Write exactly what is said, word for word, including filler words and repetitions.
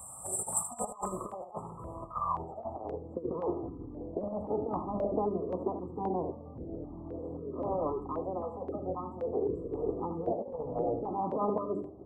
Oh, I don't know,